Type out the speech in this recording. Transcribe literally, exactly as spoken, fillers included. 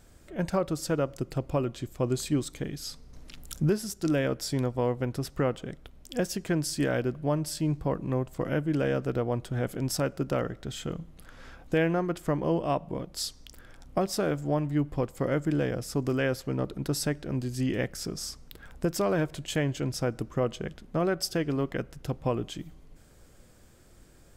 and how to set up the topology for this use case. This is the layout scene of our Ventus project. As you can see, I added one scene port node for every layer that I want to have inside the director show. They are numbered from zero upwards. Also, I have one viewport for every layer, so the layers will not intersect on the z-axis. That's all I have to change inside the project. Now let's take a look at the topology.